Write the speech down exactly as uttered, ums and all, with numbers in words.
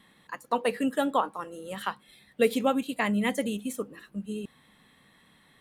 อาจจะต้องไปขึ้นเครื่องก่อนตอนนี้อะค่ะเลยคิดว่าวิธีการนี้น่าจะดีที่สุดนะคะคุณพี่